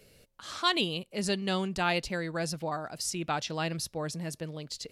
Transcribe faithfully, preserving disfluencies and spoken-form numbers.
Honey is a known dietary reservoir of C. botulinum spores and has been linked to